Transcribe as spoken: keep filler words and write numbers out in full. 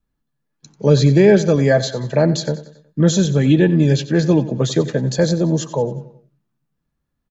Les idees d'aliar-se amb França no s'esvaïren ni després de l'ocupació francesa de Moscou.